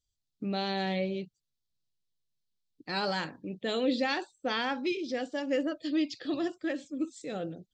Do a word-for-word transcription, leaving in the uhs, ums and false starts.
Mas, ah lá, então já sabe, já sabe exatamente como as coisas funcionam.